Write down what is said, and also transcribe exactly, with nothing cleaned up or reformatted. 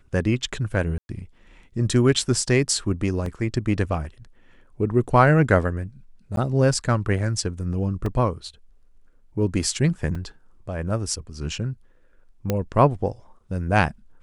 that each confederacy, into which the states would be likely to be divided, would require a government not less comprehensive than the one proposed, will be strengthened by another supposition, more probable than that